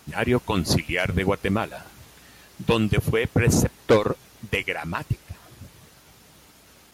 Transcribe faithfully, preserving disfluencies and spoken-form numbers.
Seminario Conciliar de Guatemala, donde fue preceptor de gramática.